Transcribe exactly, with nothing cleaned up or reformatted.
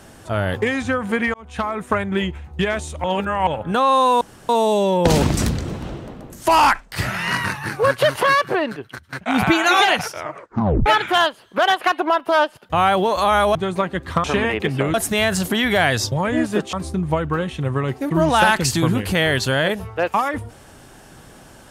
All right. Is your video child friendly? Yes or no? No. Oh. Fuck. What just happened? He's being honest. Monitors. Venice got the monitors. All right. Well. All right. Well, there's like a constant. Dude. What's the answer for you guys? Why is it constant vibration every like three Relax, seconds? Relax, dude. Who cares, right? That's. I